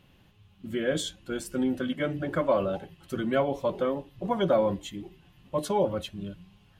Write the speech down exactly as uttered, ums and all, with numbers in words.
Wiesz, to jest ten inteligentny kawaler, który miał ochotę, opowiadałam ci, pocałować mnie.